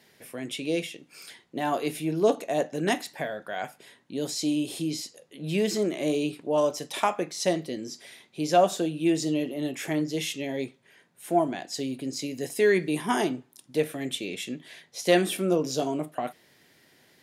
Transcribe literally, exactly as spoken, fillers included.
differentiation. Now, if you look at the next paragraph, you'll see he's using a, while it's a topic sentence, he's also using it in a transitionary format. So you can see the theory behind differentiation stems from the zone of proximity